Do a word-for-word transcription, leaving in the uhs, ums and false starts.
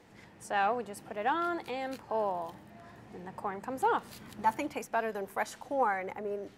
So we just put it on and pull, and the corn comes off. Nothing tastes better than fresh corn. I mean,